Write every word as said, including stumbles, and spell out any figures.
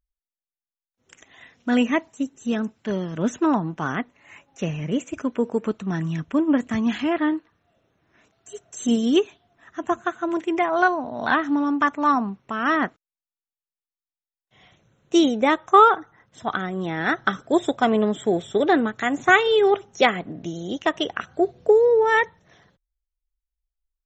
Melihat Cici yang terus melompat, Cherry si kupu-kupu temannya pun bertanya heran. Cici, apakah kamu tidak lelah melompat-lompat? Tidak kok, soalnya aku suka minum susu dan makan sayur, jadi kaki aku kuat.